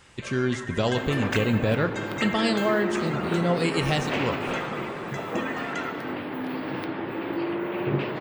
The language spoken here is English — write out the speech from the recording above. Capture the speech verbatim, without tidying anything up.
Is developing and getting better, and by and large, you know, it, it hasn't worked.